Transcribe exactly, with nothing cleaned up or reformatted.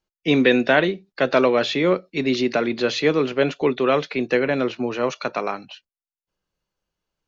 Inventari, catalogació i digitalització dels béns culturals que integren els museus catalans.